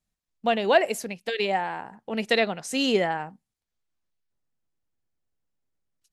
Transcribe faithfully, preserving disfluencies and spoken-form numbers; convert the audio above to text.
Bueno, igual es una historia, una historia conocida.